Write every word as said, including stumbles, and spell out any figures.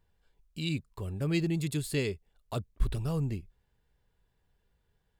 ఈ కొండ మీది నుంచి చూస్తే అద్భుతంగా ఉంది!